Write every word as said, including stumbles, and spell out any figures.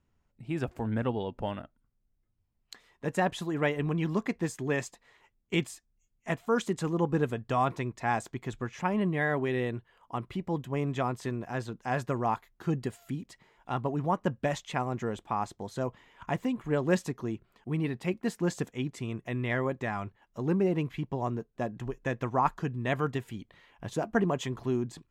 he's a formidable opponent. That's absolutely right. And when you look at this list, it's at first it's a little bit of a daunting task because we're trying to narrow it in on people Dwayne Johnson as as The Rock could defeat, uh, but we want the best challenger as possible. So I think realistically, we need to take this list of eighteen and narrow it down, eliminating people on the, that that The Rock could never defeat. Uh, so that pretty much includes